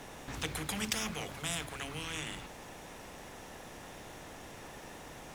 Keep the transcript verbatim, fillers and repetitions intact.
แต่กูก็ไม่กล้าบอกแม่กูนะเว้ย